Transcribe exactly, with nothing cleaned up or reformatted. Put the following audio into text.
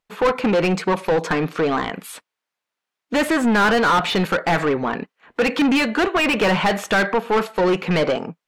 before committing to a full-time freelance. This is not an option for everyone, but it can be a good way to get a head start before fully committing.